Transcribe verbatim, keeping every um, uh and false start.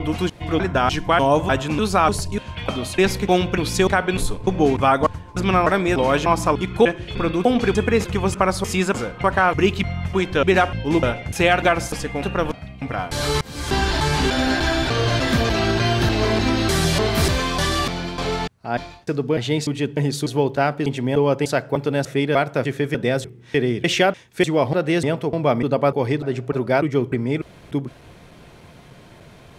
produtos de qualidade de qualidade usados e usados. Preço que compre o seu cabe no seu bolso. Vá agora mesmo na hora mesmo, loja, nossa e compre produto, compre o preço que você para sua precisa, sua casa, brick, puita, birapuluba, certo, garça, você compra pra você comprar. A agência do Banco Agência de Banrisul voltar a atendimento ou atenção quanto nessa feira, quarta de fevereiro, dez de fevereiro. Fechado, fez o arronda de evento, o combamento da corrida de Portugal de primeiro de outubro.